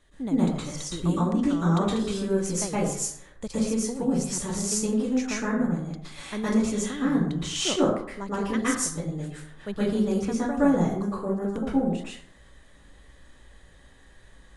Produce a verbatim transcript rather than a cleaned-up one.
Notice beyond the ardent hue of his face that his voice had a singular tremor in it, and that his hand shook like an aspen leaf when he laid his umbrella in the corner of the porch.